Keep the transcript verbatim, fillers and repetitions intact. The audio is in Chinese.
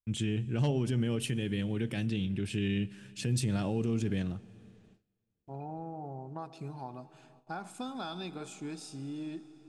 知，然后我就没有去那边，我就赶紧就是申请来欧洲这边了。哦，那挺好的。哎，芬兰那个学习